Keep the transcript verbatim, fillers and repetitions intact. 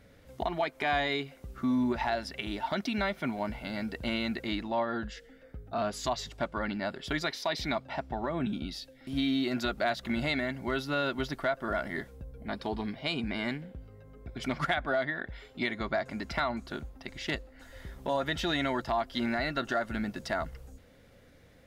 Blonde white guy who has a hunting knife in one hand and a large uh, sausage pepperoni in the other. So he's like slicing up pepperonis. He ends up asking me, hey man, where's the, where's the crapper out here? And I told him, hey man, there's no crapper out here. You gotta go back into town to take a shit. Well, eventually, you know, we're talking, and I ended up driving him into town.